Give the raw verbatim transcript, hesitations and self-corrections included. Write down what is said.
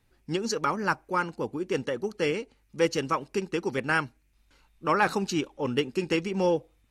những dự báo lạc quan của Quỹ tiền tệ quốc tế về triển vọng kinh tế của Việt Nam. Đó là không chỉ ổn định kinh tế vĩ mô